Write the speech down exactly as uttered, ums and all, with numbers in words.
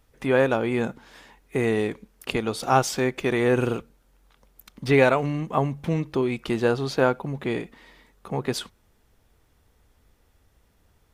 perspectiva de la vida, eh, que los hace querer llegar a un, a un punto y que ya eso sea como que, como que su